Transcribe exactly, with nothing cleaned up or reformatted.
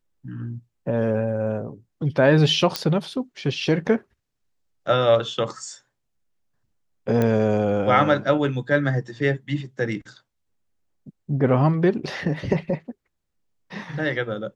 مم. آه، انت عايز الشخص نفسه مش الشركة؟ اه الشخص. آه، وعمل أول مكالمة هاتفية بيه في التاريخ. جراهام بيل. لا يا جدع لا.